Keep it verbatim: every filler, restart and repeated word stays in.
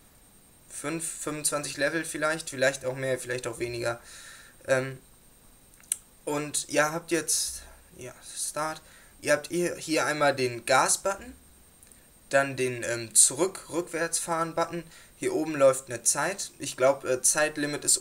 fünf, fünfundzwanzig Level vielleicht, vielleicht auch mehr, vielleicht auch weniger. Ähm, und ihr habt jetzt, ja, Start, ihr habt hier, hier einmal den Gas-Button, dann den ähm, Zurück-Rückwärts-Fahren-Button, hier oben läuft eine Zeit, ich glaube, äh, Zeitlimit ist